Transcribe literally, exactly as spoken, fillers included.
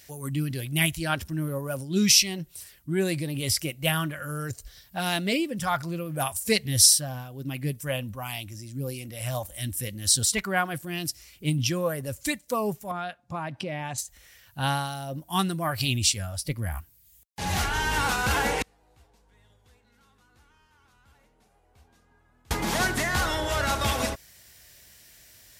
what we're doing to ignite the entrepreneurial revolution. Really going to just get down to earth. Uh, maybe even talk a little bit about fitness uh, with my good friend Brian, because he's really into health and fitness. So stick around, my friends. Enjoy the FitFo fo- podcast um, on the Mark Haney Show. Stick around.